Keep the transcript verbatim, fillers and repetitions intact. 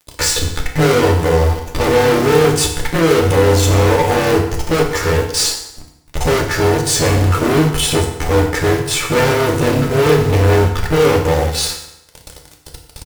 Parable, but our Lord's parables are all portraits. Portraits and groups of portraits rather than ordinary parables.